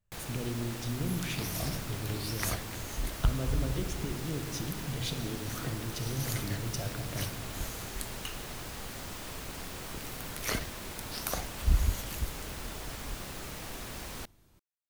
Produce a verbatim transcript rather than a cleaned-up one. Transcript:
garemereire omushana obw'eizooba. Amazima g'ekiteebeeyi eki gashemereire kutebeekyera omu kibiina ky'akatare.